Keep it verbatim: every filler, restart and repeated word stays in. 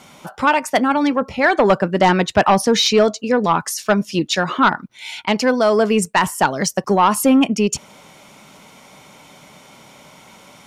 Products that not only repair the look of the damage, but also shield your locks from future harm. Enter LolaVie's bestsellers, the Glossing Detail